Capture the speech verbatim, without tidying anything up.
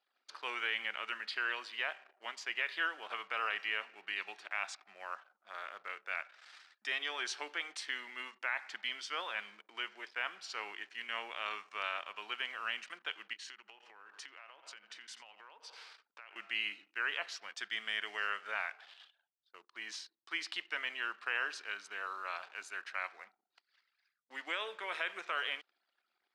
clothing and other materials yet. Once they get here, we'll have a better idea. We'll be able to ask more uh, about that. Daniel is hoping to move back to Beamsville and live with them, so if you know of, uh, of a living arrangement that would be suitable for two adults and two small girls, that would be very excellent to be made aware of that. So please, please keep them in your prayers as they're, uh, as they're traveling. We will go ahead with our annual